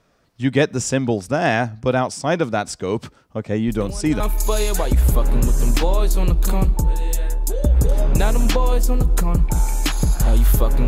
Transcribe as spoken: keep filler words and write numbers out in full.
You get the symbols there, but outside of that scope, okay, you don't see them. Now them boys on the corner. How you fucking